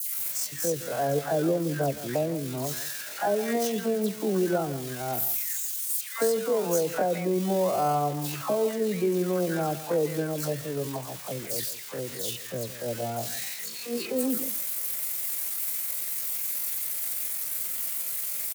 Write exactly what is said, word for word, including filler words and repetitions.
Because I, I learned that line, no? I mentioned Silang, uh, first of all, sabi mo, um, how we do know na pwede na ba sila makapag-export, et cetera.